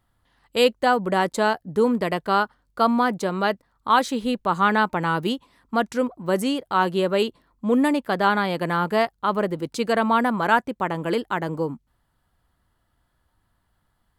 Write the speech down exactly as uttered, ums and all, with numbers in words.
ஏக் தாவ் புடாச்சா, தூம் தடகா, கம்மாத் ஜம்மத், ஆஷிகி பனாஹா பனாவி மற்றும் வஜீர் ஆகியவை முன்னணி கதாநாயகனாக அவரது வெற்றிகரமான மராத்தி படங்களில் அடங்கும்.